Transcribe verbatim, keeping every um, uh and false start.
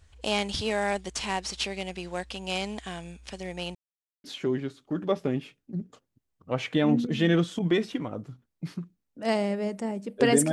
And here are the tabs that you're going to be working in um, for the remainder. Shoujos, curto bastante. Acho que é um gênero subestimado. É verdade. É Parece bem que